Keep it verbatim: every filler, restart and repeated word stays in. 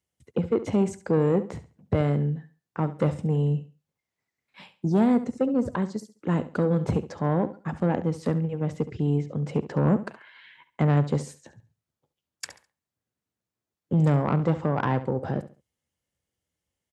If it tastes good, then I'll definitely. Yeah, the thing is, I just like go on TikTok. I feel like there's so many recipes on TikTok, and I just no, I'm definitely an eyeball person.